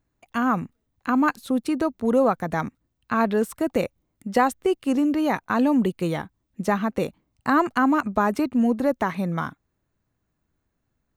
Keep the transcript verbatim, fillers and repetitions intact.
ᱟᱢ ᱟᱢᱟᱜ ᱥᱩᱪᱤ ᱫᱚ ᱯᱩᱨᱟᱹᱣ ᱟᱠᱟᱫᱟᱢ, ᱟᱨ ᱨᱟᱹᱥᱠᱟᱹᱛᱮ ᱡᱟᱹᱥᱛᱤ ᱠᱤᱨᱤᱧ ᱨᱮᱭᱟᱜ ᱟᱞᱚᱢ ᱨᱤᱠᱟᱹᱭᱟ, ᱡᱟᱦᱟᱸᱛᱮ ᱟᱢ ᱟᱢᱟᱜ ᱵᱟᱡᱮᱴ ᱢᱩᱫᱽᱨᱮ ᱛᱟᱦᱮᱱ ᱢᱟ ᱾